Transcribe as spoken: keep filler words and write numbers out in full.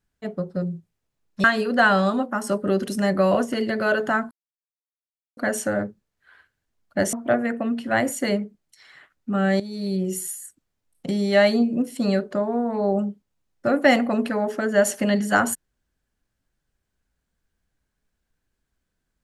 época. Saiu da AMA, passou por outros negócios, e ele agora tá com essa, com essa para ver como que vai ser. Mas, e aí, enfim, eu tô, tô vendo como que eu vou fazer essa finalização.